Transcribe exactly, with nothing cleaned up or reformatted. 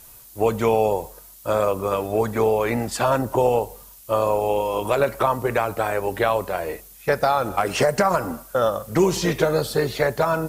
वो जो वो जो इंसान को गलत काम पे डालता है वो क्या होता है? शैतान। शैतान। हाँ। दूसरी तरफ से शैतान